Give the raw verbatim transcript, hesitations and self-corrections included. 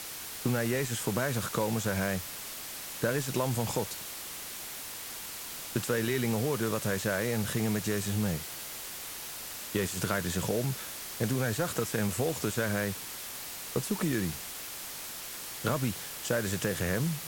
Toen hij Jezus voorbij zag komen, zei hij: "Daar is het lam van God." De twee leerlingen hoorden wat hij zei en gingen met Jezus mee. Jezus draaide zich om en toen hij zag dat ze hem volgden, zei hij: "Wat zoeken jullie?" "Rabbi," zeiden ze tegen hem,